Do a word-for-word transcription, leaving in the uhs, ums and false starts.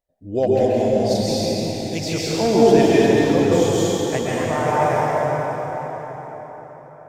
Walking in the sea makes you pose it in the coast and cry.